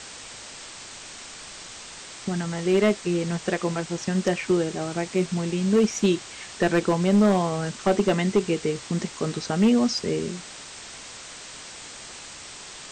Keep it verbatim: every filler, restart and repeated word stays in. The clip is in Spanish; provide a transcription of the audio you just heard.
Bueno, me alegra que nuestra conversación te ayude, la verdad que es muy lindo y sí, te recomiendo enfáticamente que te juntes con tus amigos. Eh,